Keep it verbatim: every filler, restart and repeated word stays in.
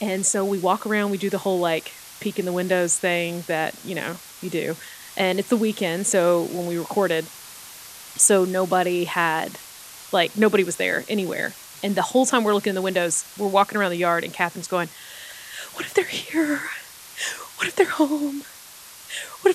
And so we walk around, we do the whole like peek in the windows thing that, you know, you do. And it's the weekend, so when we recorded, so nobody had, like, nobody was there anywhere. And the whole time we're looking in the windows, we're walking around the yard, and Catherine's going, what if they're here? What if they're home? What